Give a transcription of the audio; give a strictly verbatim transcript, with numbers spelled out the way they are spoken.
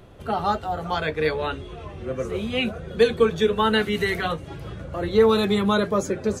का हाथ और हमारा ग्रेवान सही है, बिल्कुल जुर्माना भी देगा। और ये वाले भी हमारे पास